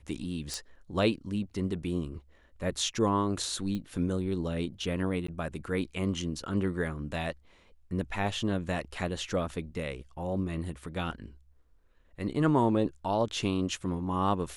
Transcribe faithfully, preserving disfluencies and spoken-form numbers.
the eaves, light leaped into being. That strong, sweet, familiar light generated by the great engines underground that, in the passion of that catastrophic day, all men had forgotten. And in a moment, all changed from a mob of